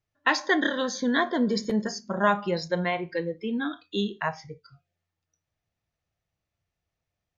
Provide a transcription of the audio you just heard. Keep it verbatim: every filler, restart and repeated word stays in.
Ha estat relacionat amb distintes parròquies d'Amèrica Llatina i Àfrica.